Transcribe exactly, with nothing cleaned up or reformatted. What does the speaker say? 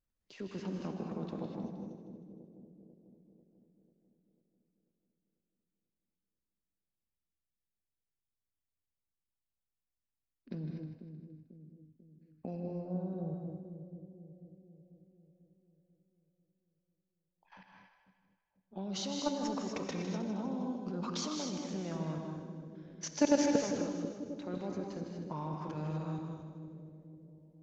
튜브 산다고 그러더라고. 음. 오. 어, 시험관에서 그렇게 된다면, 어, 그 확신만 있으면 스트레스라도 덜 받을 텐데. 아, 그래.